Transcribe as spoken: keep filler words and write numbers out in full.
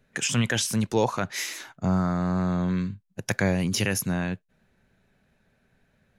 что мне кажется неплохо. Это такая интересная